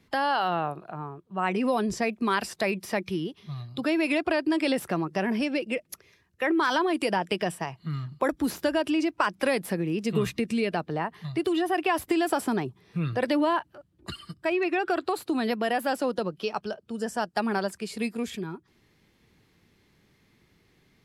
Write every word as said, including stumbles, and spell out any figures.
आता वाढीव onsite Mars टाईटसाठी तू काही वेगळे प्रयत्न केलेस का मग? कारण हे वेगळे, कारण मला माहितीये दाते कसं आहे, पण पुस्तकातली जी पात्र आहेत सगळी, जी गोष्टीतली आहेत आपल्या, ती तुझ्यासारखी असतीलच असं नाही. तर तेव्हा काही वेगळं करतोस तू? म्हणजे बऱ्याच असं होतं बघ की आपलं, तू जसं आता म्हणालास की श्रीकृष्ण